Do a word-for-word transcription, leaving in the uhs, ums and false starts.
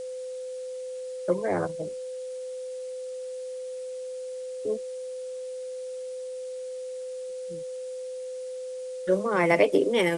Đúng ra là mình ừ, đúng rồi, là cái kiểu nào